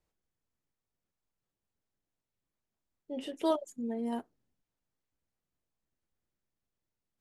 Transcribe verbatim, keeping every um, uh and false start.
你去做了什么呀？